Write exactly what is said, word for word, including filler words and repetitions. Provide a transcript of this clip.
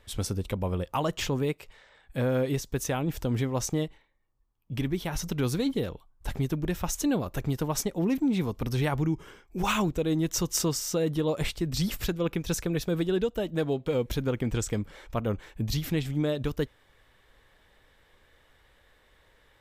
jsme se teďka bavili. Ale člověk uh, je speciální v tom, že vlastně, kdybych já se to dozvěděl, tak mě to bude fascinovat, tak mě to vlastně ovlivní život, protože já budu, wow, tady je něco, co se dělo ještě dřív před Velkým treskem, než jsme viděli doteď, nebo uh, před Velkým treskem, pardon, dřív než víme doteď.